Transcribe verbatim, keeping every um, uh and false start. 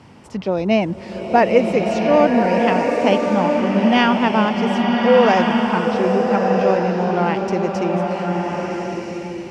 to join in. But it's extraordinary how it's taken off, and we now have artists from all over the country who come and join in all our activities.